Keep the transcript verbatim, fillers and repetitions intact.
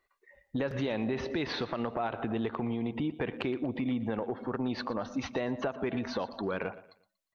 Le aziende spesso fanno parte delle community perché utilizzano o forniscono assistenza per il software.